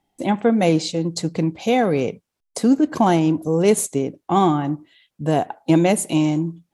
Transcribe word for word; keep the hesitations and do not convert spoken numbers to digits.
information to compare it to the claim listed on the M S N